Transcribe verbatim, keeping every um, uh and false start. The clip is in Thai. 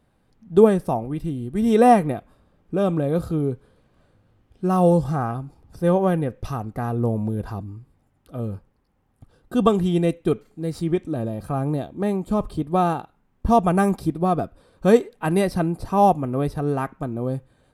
ด้วยสองวิธีวิธีแรกเนี่ยเริ่มเลยก็คือเราหา self awareness ผ่านการลงมือทำเออคือบางทีในจุดในชีวิตหลายๆครั้งเนี่ยแม่งชอบคิดว่าชอบมานั่งคิดว่าแบบเฮ้ยอันเนี้ยฉันชอบมันนะเว้ยฉันรักมันนะเว้ย